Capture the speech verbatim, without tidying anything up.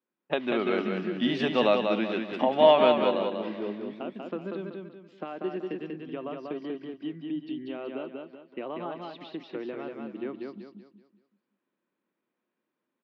Hem de böyle iyice dolandırıcı, tamamen dolandırıcı olmuş. Abi sanırım sadece senin yalan söyleyebildiğin bir dünyada yalan hiçbir şey söylemezsin biliyor musun?